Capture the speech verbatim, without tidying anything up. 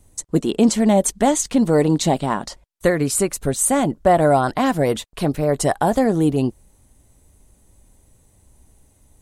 with the Internet's best converting checkout. thirty-six percent better on average compared to other leading